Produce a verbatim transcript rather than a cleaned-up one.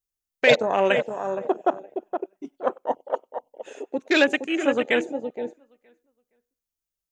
Peito alle. Peito alle. Mutta kyllä se kissasukelsi.